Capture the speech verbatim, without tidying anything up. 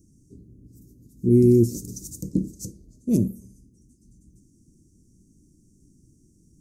with, hmm,